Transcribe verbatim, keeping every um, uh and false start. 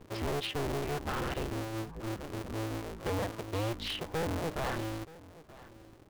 tension in your body. And let the each hold the breath.